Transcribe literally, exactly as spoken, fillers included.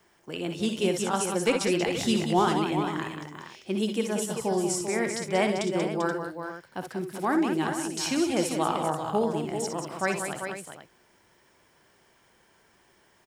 And he gives us the victory that he won in that. And he gives us the Holy Spirit to then do the work of conforming us to his law or holiness or Christ-like.